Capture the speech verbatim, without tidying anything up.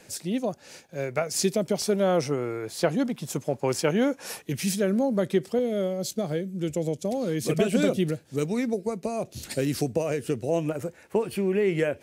Ce livre, euh, bah, c'est un personnage euh, sérieux, mais qui ne se prend pas au sérieux, et puis finalement, bah, qui est prêt euh, à se marrer de temps en temps, et c'est bah, pas incompatible. Bah, oui, pourquoi pas. Il ne faut pas se prendre... Faut, si vous voulez, il y a...